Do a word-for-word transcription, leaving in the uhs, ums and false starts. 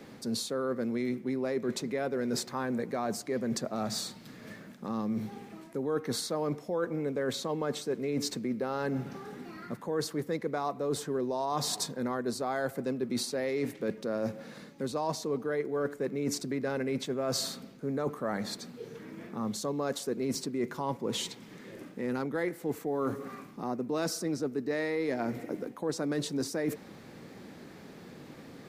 and serve, and we, we labor together in this time that God's given to us. Um, the work is so important, and there's so much that needs to be done. Of course, we think about those who are lost and our desire for them to be saved, but uh, there's also a great work that needs to be done in each of us who know Christ. Um, so much that needs to be accomplished. And I'm grateful for uh, the blessings of the day. Uh, of course, I mentioned the safe